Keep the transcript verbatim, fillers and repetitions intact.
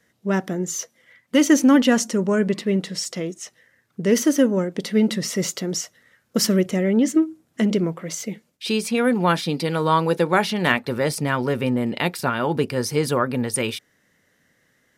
weapons. This is not just a war between two states. This is a war between two systems, authoritarianism and democracy. She's here in Washington along with a Russian activist now living in exile because his organization